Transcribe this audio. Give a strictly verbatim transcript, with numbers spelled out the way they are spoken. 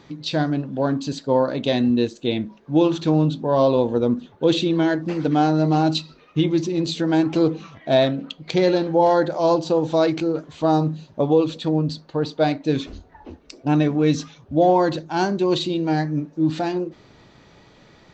Charmin weren't to score again in this game. Wolf Tones were all over them. Oisin Martin, the man of the match, he was instrumental. Um, Caelan Ward, also vital from a Wolf Tones perspective. And it was Ward and Oisin Martin who found